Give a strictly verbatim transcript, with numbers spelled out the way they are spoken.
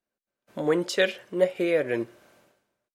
Muintir na hÉireann.